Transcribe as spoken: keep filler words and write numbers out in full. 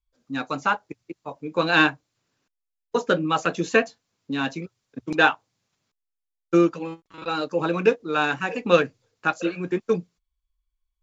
nhà quan sát học Nguyễn Quang A, Boston, Massachusetts, nhà chính Trung đạo. Từ Cộng hòa Liên bang Đức là hai khách mời, thạc sĩ Nguyễn Tiến Trung,